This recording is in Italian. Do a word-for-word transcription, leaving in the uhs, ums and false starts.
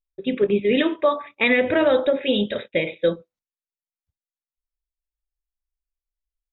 tipo di sviluppo è nel prodotto finito stesso.